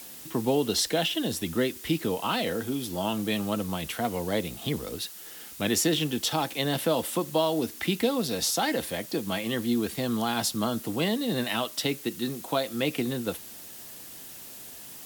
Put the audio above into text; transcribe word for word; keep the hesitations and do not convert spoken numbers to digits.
Super Bowl discussion is the great Pico Iyer, who's long been one of my travel writing heroes. My decision to talk N F L football with Pico is a side effect of my interview with him last month when, in an outtake that didn't quite make it into the